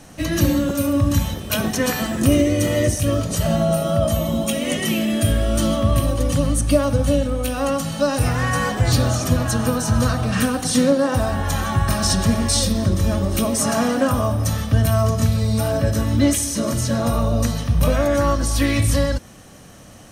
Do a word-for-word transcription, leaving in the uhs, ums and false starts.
Under the mistletoe with you, everyone's gathering around fire. Just want to roast and like a hot July. I should reach in and grab my folks, I know, but I will be under the mistletoe. We're on the streets and